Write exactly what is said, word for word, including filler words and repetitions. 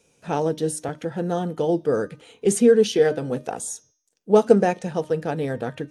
Oncologist Doctor Hanan Goldberg is here to share them with us. Welcome back to HealthLink on Air, Doctor